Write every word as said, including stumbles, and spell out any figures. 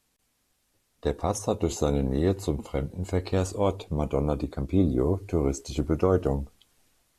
Der Pass hat durch seine Nähe zum Fremdenverkehrsort Madonna di Campiglio touristische Bedeutung.